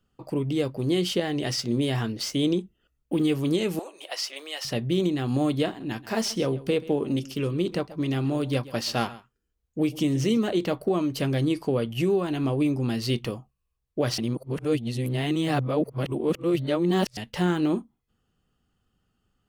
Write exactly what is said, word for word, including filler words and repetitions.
kurudia kunyesha ni asilimia hamsini, unyevunyevu ni asilimia sabini na moja na kasi ya upepo ni kilomita kumi na moja kwa saa. Wiki nzima itakuwa mchanganyiko wa jua na mawingu mazito. Wastani wa tano